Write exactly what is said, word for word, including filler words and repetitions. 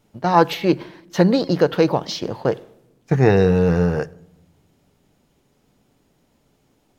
都要去成立一个推广协会。这个